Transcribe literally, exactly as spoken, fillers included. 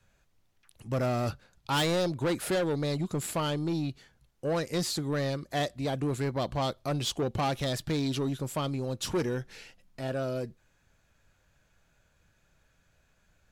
But uh, I am Great Pharaoh, man. You can find me on Instagram at the I Do It for Hip Hop pod, underscore podcast page, or you can find me on Twitter at uh